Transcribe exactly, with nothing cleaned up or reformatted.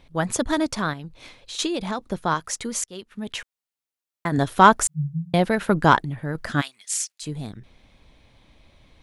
Once upon a time, she had helped the fox to escape from a tree, and the fox had never forgotten her kindness to him.